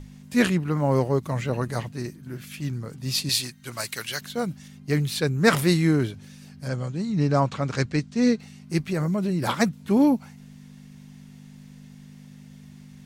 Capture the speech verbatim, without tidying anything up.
terriblement heureux quand j'ai regardé le film This Is It de Michael Jackson. Il y a une scène merveilleuse. À un moment donné, il est là en train de répéter, et puis à un moment donné, il arrête tout.